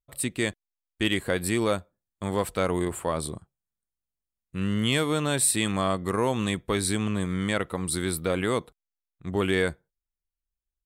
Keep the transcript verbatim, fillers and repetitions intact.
галактики переходила во вторую фазу. Невыносимо огромный по земным меркам звездолет, более